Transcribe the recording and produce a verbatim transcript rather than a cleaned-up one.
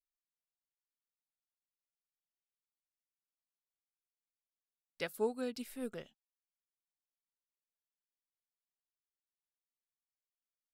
Der Vogel, die Vögel.